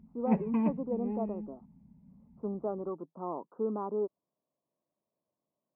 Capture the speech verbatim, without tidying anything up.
이와 인터뷰되는 까닭은 중전으로부터 그 말을